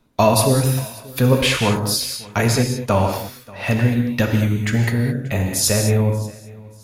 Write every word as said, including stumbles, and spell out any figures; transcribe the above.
Allsworth, Philip Schwartz, Isaac Dolph, Henry W. Drinker, and Samuel